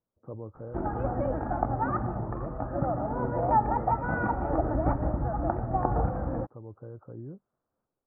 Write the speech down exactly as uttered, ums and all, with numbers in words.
tabakaya tabakaya kayıyor.